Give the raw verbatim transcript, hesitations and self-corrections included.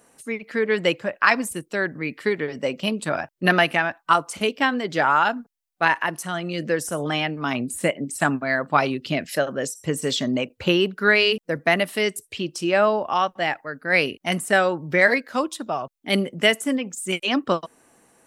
recruiter. They could, I was the third recruiter they came to. And I'm like, I'll take on the job, but I'm telling you, there's a landmine sitting somewhere of why you can't fill this position. They paid great. Their benefits, P T O, all that were great. And so very coachable. And that's an example